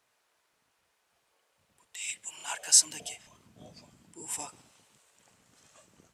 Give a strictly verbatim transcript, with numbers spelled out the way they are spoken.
Bu değil, bunun arkasındaki. Bu ufak.